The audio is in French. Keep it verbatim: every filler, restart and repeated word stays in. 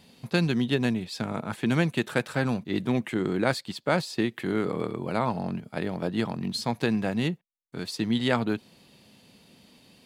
centaines de milliers d'années. C'est un un phénomène qui est très, très long et donc heu, là, ce qui se passe, c'est que, heu, voilà, en allez, on va dire en une centaine d'années, heu, ces milliards de